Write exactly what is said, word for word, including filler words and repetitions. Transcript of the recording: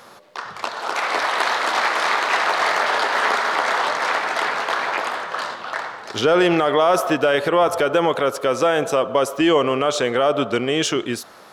Želim naglasiti da je Hrvatska demokratska zajednica bastion u našem gradu Drnišu i